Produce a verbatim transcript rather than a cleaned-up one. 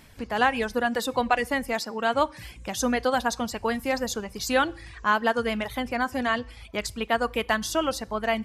Hospitalarios. Durante su comparecencia ha asegurado que asume todas las consecuencias de su decisión, ha hablado de emergencia nacional y ha explicado que tan solo se podrá